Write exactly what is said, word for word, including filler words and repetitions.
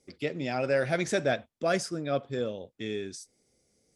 get me out of there. Having said that, bicycling uphill is